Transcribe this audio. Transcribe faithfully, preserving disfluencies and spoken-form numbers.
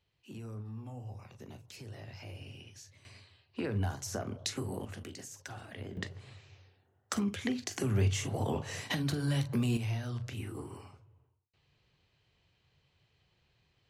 You're more than a killer, Hayes. You're not some tool to be discarded. Complete the ritual and let me help you.